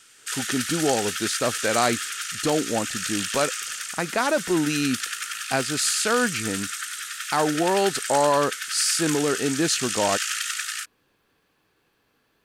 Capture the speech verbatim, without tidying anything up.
who can do all of this stuff that I don't want to do. But I gotta believe, as a surgeon, our worlds are similar in this regard.